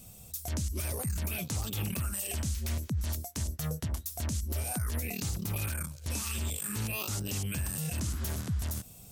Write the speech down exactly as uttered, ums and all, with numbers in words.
Where is my fucking money? Where is my fucking money, man?